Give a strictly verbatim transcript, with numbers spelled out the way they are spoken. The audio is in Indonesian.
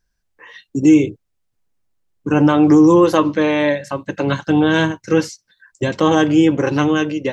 Jadi berenang dulu sampai sampai tengah-tengah, terus jatuh lagi, berenang lagi,